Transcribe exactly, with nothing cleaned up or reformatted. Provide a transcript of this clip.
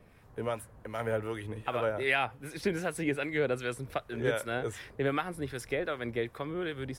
Wir machen es machen wir halt wirklich nicht. Aber, aber ja, ja das, stimmt, das hat sich jetzt angehört, als wäre es ein, ein Witz, ja, ne? Nee, wir machen es nicht fürs Geld, aber wenn Geld kommen würde, würde ich